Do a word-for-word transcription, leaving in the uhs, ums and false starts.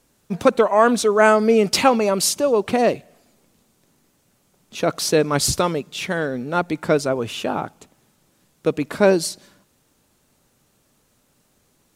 and put their arms around me and tell me I'm still okay. Chuck said my stomach churned, not because I was shocked, but because